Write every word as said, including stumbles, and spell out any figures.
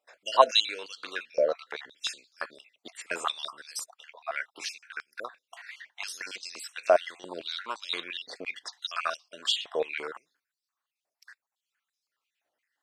daha da iyi olabilir bu arada benim için. Hani bitme zamanı vesaire olarak düşündüğümde yazın gece nispeten yoğun oluyorum ama Eylül'ün bir tık daha rahatlamış gibi oluyorum.